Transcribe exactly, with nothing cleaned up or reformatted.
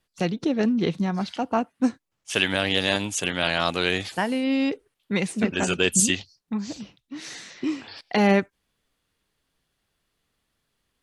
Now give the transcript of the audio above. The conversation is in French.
Salut Kevin, bienvenue à Mange Patate. Salut Marie-Hélène, salut Marie-André. Salut! Merci d'être là. C'est un plaisir d'être ici. Ouais. Euh,